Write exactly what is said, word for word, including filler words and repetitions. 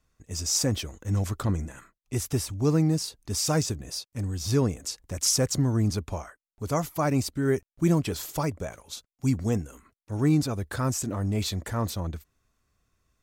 is essential in overcoming them. It's this willingness, decisiveness, and resilience that sets Marines apart. With our fighting spirit, we don't just fight battles, we win them. Marines are the constant our nation counts on to